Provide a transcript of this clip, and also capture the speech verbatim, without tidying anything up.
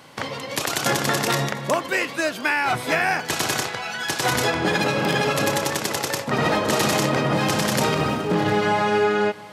For business, Mouse, yeah?